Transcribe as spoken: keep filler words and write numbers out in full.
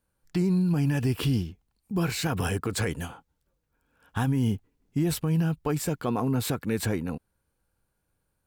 तीन महिनादेखि वर्षा भएको छैन। हामी यस महिना पैसा कमाउन सक्ने छैनौँ।